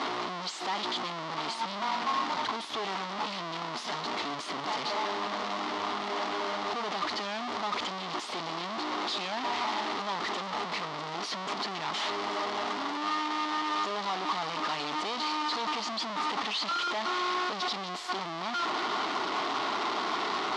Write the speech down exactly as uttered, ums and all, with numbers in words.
Stark nemmolesning, atmosfären igenomsamt kringcenter. Hovedaktoren bak den utstillingen, Keir, valgte Morten Krohn som fotograf. Det var lokale guider, tolker som kjente til prosjektet, og ikke minst landet.